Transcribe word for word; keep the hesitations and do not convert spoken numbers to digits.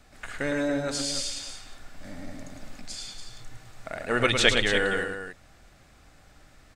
Chris. And all right, everybody check your